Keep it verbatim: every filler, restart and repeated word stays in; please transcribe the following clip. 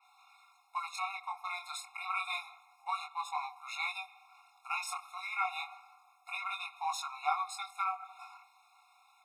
Povećanje konkurentnosti privrede, bolje poslovno okruženje, restrukturiranje privrede, posebno javnog sektora,